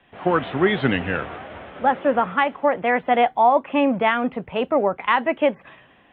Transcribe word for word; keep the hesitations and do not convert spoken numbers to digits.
Court's reasoning here. Lester, the high court there said it all came down to paperwork. Advocates